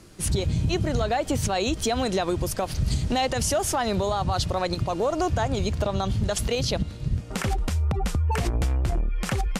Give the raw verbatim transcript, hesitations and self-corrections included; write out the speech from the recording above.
и предлагайте свои темы для выпусков. На этом все. С вами была ваш проводник по городу Таня Викторовна. До встречи!